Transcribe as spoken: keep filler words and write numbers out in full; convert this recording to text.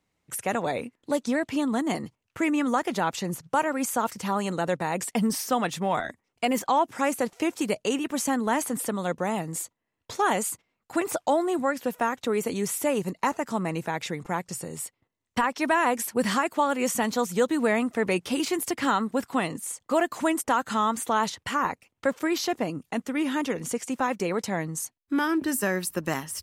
getaway, like European linen, premium luggage options, buttery soft Italian leather bags, and so much more. And is all priced at fifty to eighty percent less than similar brands. Plus, Quince only works with factories that use safe and ethical manufacturing practices. Pack your bags with high-quality essentials you'll be wearing for vacations to come with Quince. Go to quince.com slash pack for free shipping and three sixty-five day returns. Mom deserves the best,